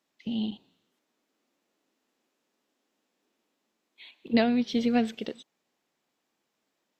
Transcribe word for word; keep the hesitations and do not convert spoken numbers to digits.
Sí. No, muchísimas gracias.